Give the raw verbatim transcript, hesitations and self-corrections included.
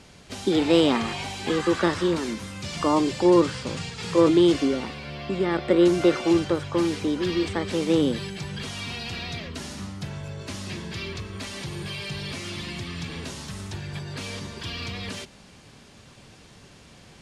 Idea, educación, concursos, comedia y aprende juntos con Civivis H D.